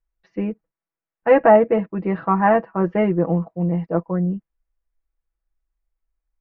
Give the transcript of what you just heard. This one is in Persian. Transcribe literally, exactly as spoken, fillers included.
پرسید. آیا برای بهبودی خواهرت حاضری به اون خون اهدا کنی؟